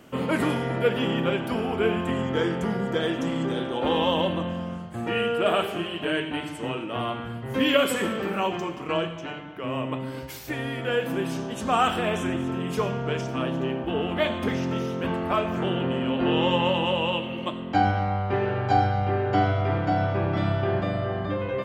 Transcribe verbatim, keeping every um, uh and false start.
Dudel, dudel, didel, dudel, didel, dom. Fiedler, fiedel, nicht so lahm, wir sind Braut und Bräutigam. Fiedel frisch, ich mach es richtig und bestreich den Bogen tüchtig mit Californium.